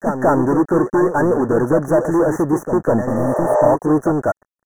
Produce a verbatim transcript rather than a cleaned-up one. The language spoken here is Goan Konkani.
कामगिरी करपी आनी उदरगत जातली अशी दिसपी कंपन्यांची स्टॉक वेचून काड.